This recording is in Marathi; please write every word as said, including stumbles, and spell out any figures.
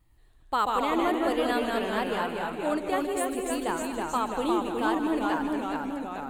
पापण्यांवर परिणाम करणाऱ्या कोणत्याही स्थितीला पापणी विकार म्हणतात.